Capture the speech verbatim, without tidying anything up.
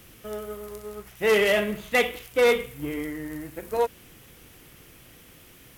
Some sixty years ago,